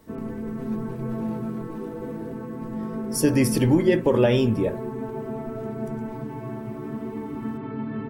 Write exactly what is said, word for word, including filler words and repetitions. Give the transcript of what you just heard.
Se distribuye por la India.